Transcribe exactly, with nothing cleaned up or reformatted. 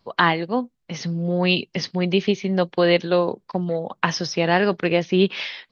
algo, es muy, es muy difícil no poderlo como asociar a algo, porque así